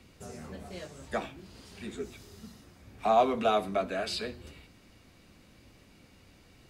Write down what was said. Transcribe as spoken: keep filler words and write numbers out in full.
Ja, is goed. Ja, we blijven bij de S, hè.